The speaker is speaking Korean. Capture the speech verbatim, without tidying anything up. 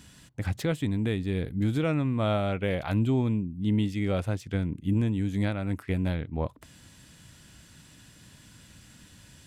같이 갈 수 있는데 이제 뮤즈라는 말에 안 좋은 이미지가 사실은 있는 이유 중에 하나는 그 옛날 뭐